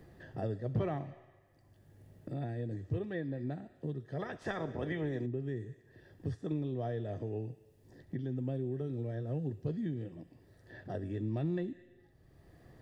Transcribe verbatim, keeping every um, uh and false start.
அதுக்கப்புறம் எனக்கு பெருமை என்னென்னா, ஒரு கலாச்சார பதிவு என்பது புஸ்தகங்கள் வாயிலாகவோ இல்லை இந்த மாதிரி ஊடகங்கள் வாயிலாகவும் ஒரு பதிவு வேணும். அது என் மண்ணை